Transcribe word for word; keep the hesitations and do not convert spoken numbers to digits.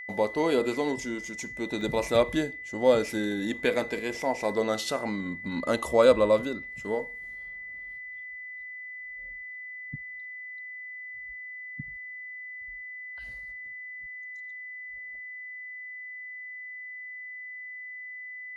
En bateau, il y a des zones où tu, tu- tu peux te déplacer à pied, tu vois, et c'est hyper intéressant, ça donne un charme mm, incroyable à la ville, tu vois.